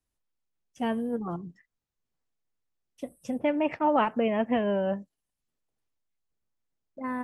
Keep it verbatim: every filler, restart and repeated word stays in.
ฉันเหรอฉันฉันแทบไม่เข้าวัดเลยนะเธอใช่